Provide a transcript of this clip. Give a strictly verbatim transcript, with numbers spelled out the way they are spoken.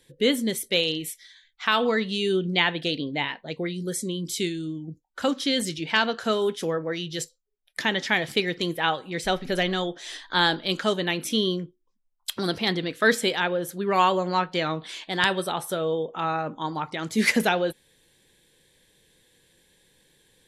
business space, how were you navigating that? Like, were you listening to coaches? Did you have a coach, or were you just kind of trying to figure things out yourself? Because I know um, in COVID nineteen, when the pandemic first hit, I was, we were all on lockdown, and I was also um, on lockdown too, because I was